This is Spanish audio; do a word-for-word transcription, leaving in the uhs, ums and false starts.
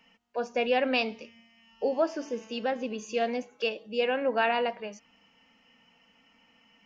Posteriormente, hubo sucesivas divisiones que dieron lugar a la creación